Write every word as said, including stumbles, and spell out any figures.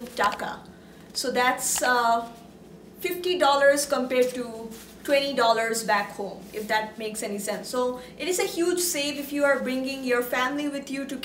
Taka. So that's uh, fifty dollars compared to twenty dollars back home, if that makes any sense. So it is a huge save if you are bringing your family with you to